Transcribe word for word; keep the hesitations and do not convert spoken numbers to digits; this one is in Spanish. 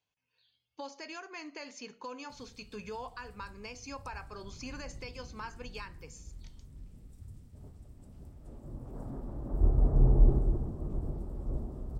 Posteriormente, el circonio sustituyó al magnesio para producir destellos más brillantes.